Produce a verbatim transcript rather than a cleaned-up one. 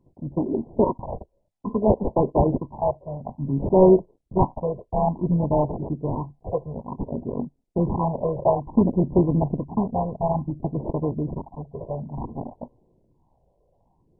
completely sick. If you get the state days of person, that can be slowed, rapid, and even reversed if you get taking it after surgery. Baseline is a clinically proven method of appointment, and we publish several research papers showing that benefit.